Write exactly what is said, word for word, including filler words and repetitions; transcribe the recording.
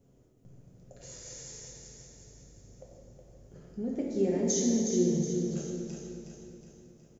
Мы такие раньше не пили.